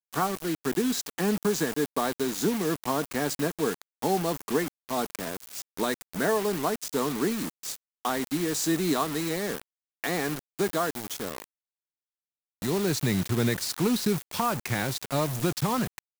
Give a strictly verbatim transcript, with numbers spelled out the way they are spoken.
Proudly produced and presented by the Zoomer Podcast Network, home of great podcasts like Marilyn Lightstone Reads, Idea City on the Air, and The Garden Show. You're listening to an exclusive podcast of The Tonic.